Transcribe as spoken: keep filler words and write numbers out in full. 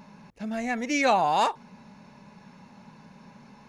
ทำไมอ่ะไม่ดีหรอ